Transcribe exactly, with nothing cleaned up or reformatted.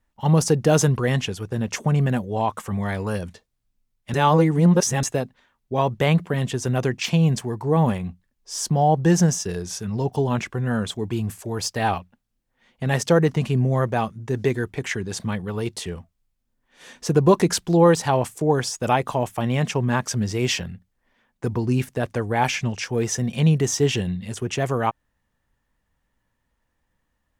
almost a dozen branches within a twenty-minute walk from where I lived. And Ali really sensed that while bank branches and other chains were growing, small businesses and local entrepreneurs were being forced out. And I started thinking more about the bigger picture this might relate to. So the book explores how a force that I call financial maximization, the belief that the rational choice in any decision is whichever